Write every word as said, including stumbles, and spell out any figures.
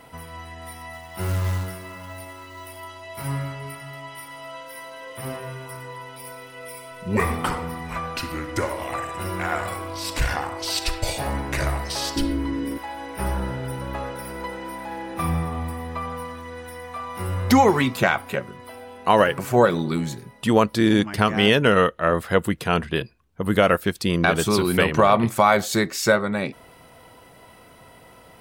Welcome to the Die As Cast podcast. Do a recap, Kevin. All right, before I lose it. Do you want to oh count God. me in, or, or have we counted in? Have we got our fifteen minutes Absolutely, of fame? Absolutely, no problem. Already? Five, six, seven, eight.